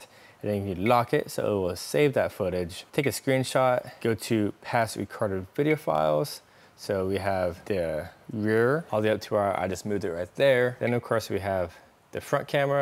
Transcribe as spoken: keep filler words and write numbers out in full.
and then you lock it so it will save that footage. Take a screenshot, go to past recorded video files. So we have the rear all the way up to our, I just moved it right there. Then of course we have the front camera.